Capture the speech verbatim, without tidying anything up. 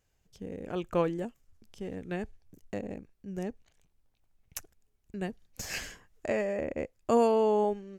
και αλκοόλια και ναι, ε, ναι, ναι. Ε, ο,